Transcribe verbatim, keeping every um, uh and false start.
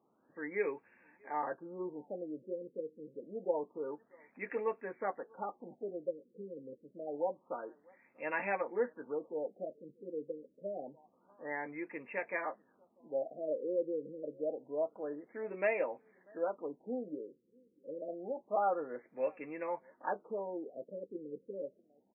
for you uh, to use in some of your jam sessions that you go to. You can look this up at captain fitter dot com, which is my website, and I have it listed right there at captain fitter dot com, and you can check out the, how to order and how to get it directly through the mail, directly to you. And I'm real proud of this book, and you know, I carry a copy myself